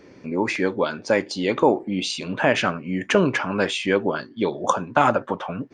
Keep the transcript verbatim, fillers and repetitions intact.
瘤血管在结构与形态上与正常的血管有很大的不同。